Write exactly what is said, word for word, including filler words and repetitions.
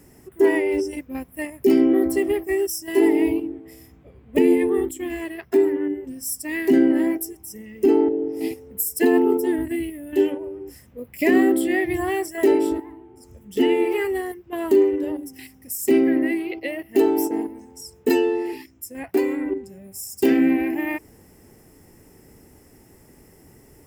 crazy, but they're not typically the same. But we won't try to understand that today. Instead we'll do the usual. We'll count trivializations of Jill and Mondos, cause secretly it helps us to understand.